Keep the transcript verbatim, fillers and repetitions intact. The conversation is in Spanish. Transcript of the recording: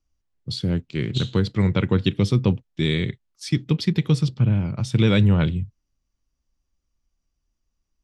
O sea que le puedes preguntar cualquier cosa, top, de, sí, top siete cosas para hacerle daño a alguien.